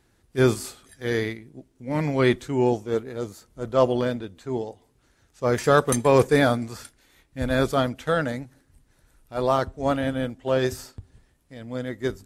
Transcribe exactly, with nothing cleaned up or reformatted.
is a one-way tool that is a double-ended tool. So I sharpen both ends, and as I'm turning, I lock one end in place, and when it gets